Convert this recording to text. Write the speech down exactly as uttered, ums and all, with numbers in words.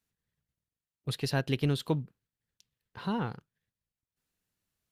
उसके साथ लेकिन उसको हाँ